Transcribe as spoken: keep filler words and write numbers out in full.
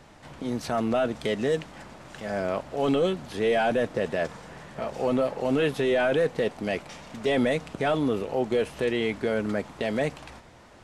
insanlar gelir, onu ziyaret eder. Onu, onu ziyaret etmek demek, yalnız o gösteriyi görmek demek,